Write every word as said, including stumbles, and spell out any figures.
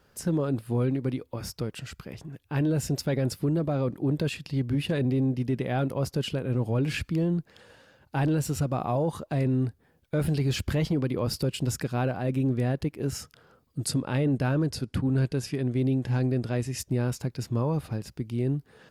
Zimmer und wollen über die Ostdeutschen sprechen. Anlass sind zwei ganz wunderbare und unterschiedliche Bücher, in denen die D D R und Ostdeutschland eine Rolle spielen. Anlass ist aber auch ein öffentliches Sprechen über die Ostdeutschen, das gerade allgegenwärtig ist und zum einen damit zu tun hat, dass wir in wenigen Tagen den dreißigsten Jahrestag des Mauerfalls begehen